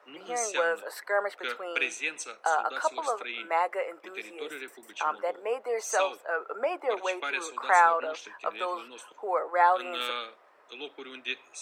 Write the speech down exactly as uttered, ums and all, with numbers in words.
The hearing was a skirmish between uh, a couple of MAGA enthusiasts um, that made themselves uh, made their way through a crowd of, of those who were rallying.